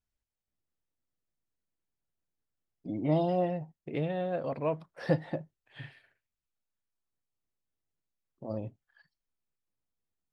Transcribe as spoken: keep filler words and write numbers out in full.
ياه ياه قربت. طيب.